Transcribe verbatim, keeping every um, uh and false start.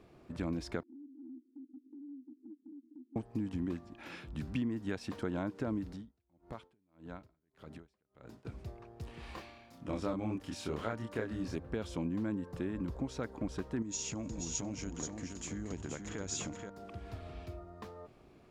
Il dit en escape. Contenu du, médi- du bimédia citoyen Intermédi en partenariat avec Radio Escapade. Dans un monde qui se radicalise et perd son humanité, nous consacrons cette émission aux enjeux de la culture et de la création.